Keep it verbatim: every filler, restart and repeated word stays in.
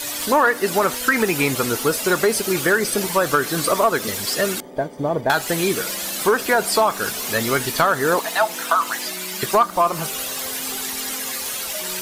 Lorette is one of three minigames on this list that are basically very simplified versions of other games, and that's not a bad thing either. First you had Soccer, then you had Guitar Hero, and now Kart Racing. If Rock Bottom has